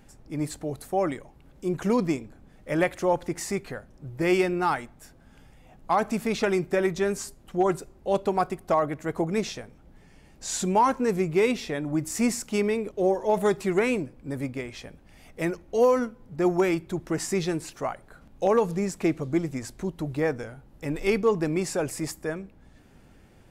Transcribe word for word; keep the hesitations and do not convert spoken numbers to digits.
in its portfolio, including electro-optic seeker, day and night, artificial intelligence towards automatic target recognition, smart navigation with sea skimming or over-terrain navigation, and all the way to precision strike. All of these capabilities put together enable the missile system